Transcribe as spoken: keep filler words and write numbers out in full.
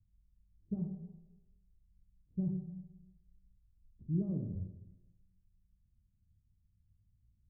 Ch, ch, clove.